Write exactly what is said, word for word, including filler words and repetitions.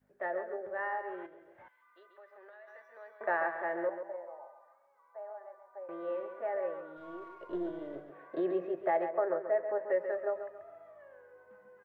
quitar un lugar y, y pues uno a veces no encaja, ¿no? Pero, pero la experiencia de ir y, y visitar y conocer, pues eso es lo que